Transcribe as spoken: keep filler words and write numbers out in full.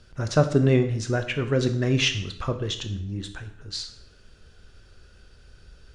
That afternoon his letter of resignation was published in the newspapers.